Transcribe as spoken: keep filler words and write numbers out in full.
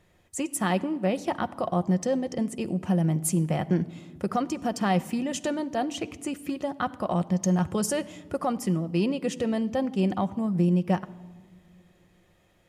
Sie zeigen, welche Abgeordnete mit ins E U-Parlament ziehen werden. Bekommt die Partei viele Stimmen, dann schickt sie viele Abgeordnete nach Brüssel. Bekommt sie nur wenige Stimmen, dann gehen auch nur wenige ab.